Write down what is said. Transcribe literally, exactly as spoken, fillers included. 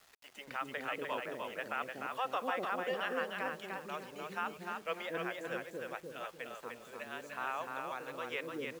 จริงครับใครๆก็บอกแบบนี้นะครับข้อต่อไปครับเรื่องอาหารการกินของเราที่นี่ครับเรามีอาหารเสริมเป็นเป็นนะฮะเช้ากลางวันแล้วก็เย็น